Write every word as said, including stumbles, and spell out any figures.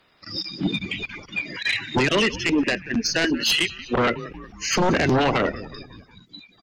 The only thing that concerned the ship were food and water.